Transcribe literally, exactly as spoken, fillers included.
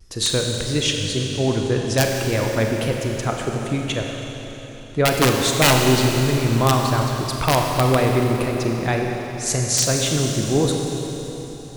to certain positions in order that Zadkiel may be kept in touch with the future. The idea of a star losing a million miles out of its path by way of indicating a sensational divorce